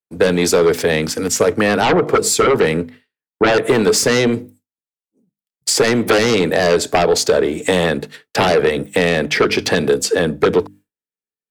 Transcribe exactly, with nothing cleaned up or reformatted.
than these other things. And it's like, man, I would put serving right in the same same vein as Bible study and tithing and church attendance and biblical